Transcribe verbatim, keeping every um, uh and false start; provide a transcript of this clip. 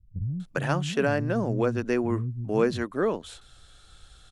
But how should I know whether they were boys or girls?